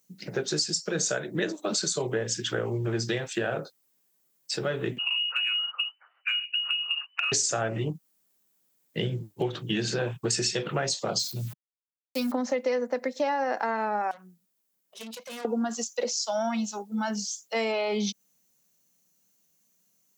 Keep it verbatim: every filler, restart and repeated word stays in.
até para vocês se expressarem. Mesmo quando você souber, se tiver um inglês bem afiado, você vai ver que expressar em português é, vai ser sempre mais fácil, né? Sim, com certeza, até porque a, a, a gente tem algumas expressões, algumas é,